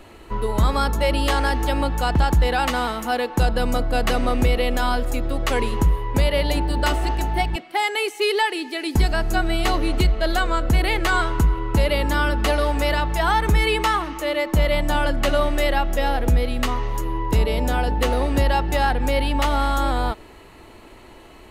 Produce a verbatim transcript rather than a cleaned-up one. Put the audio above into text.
दुआवां तेरियां ना चमकाता तेरा ना, हर कदम कदम मेरे नाल सी तू खड़ी। मेरे लिए तू दस किथे किथे नहीं सी लड़ी, जड़ी जगह कमे ओही जित लवां तेरे नाल। तेरे नाल दिलों मेरा प्यार मेरी मां, तेरे तेरे नाल दिलों मेरा प्यार मेरी मां, तेरे नाल दिलों मेरा प्यार मेरी मां।